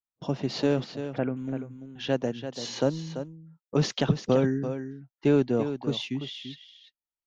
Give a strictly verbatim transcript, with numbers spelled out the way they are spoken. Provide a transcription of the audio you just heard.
professeur Salomon Jadassohn, Oscar Paul, Theodore Kossuth